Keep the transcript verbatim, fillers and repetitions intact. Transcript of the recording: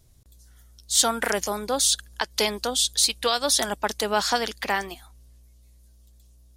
Son redondos, atentos, situados en la parte baja del cráneo.